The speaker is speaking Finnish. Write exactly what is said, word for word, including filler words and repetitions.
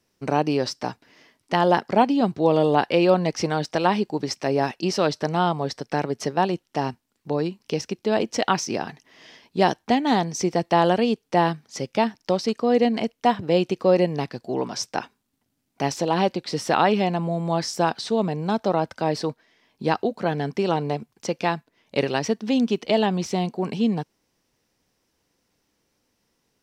radiosta. Täällä radion puolella ei onneksi noista lähikuvista ja isoista naamoista tarvitse välittää, voi keskittyä itse asiaan. Ja tänään sitä täällä riittää sekä tosikoiden että veitikoiden näkökulmasta. Tässä lähetyksessä aiheena muun muassa Suomen NATO-ratkaisu ja Ukrainan tilanne sekä erilaiset vinkit elämiseen, kun hinnat